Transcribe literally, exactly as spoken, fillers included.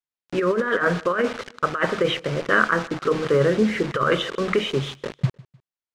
Viola Landvoigt arbeitete später als Diplom-Lehrerin für Deutsch und Geschichte.